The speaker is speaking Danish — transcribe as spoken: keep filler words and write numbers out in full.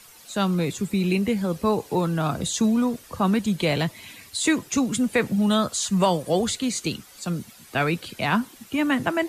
som Sofie Linde havde på under Zulu Comedy Gala. syv tusind fem hundrede Swarovski-sten, som der jo ikke er diamanter, men